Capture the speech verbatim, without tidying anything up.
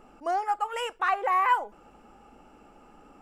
มึงเราต้องรีบไปแล้ว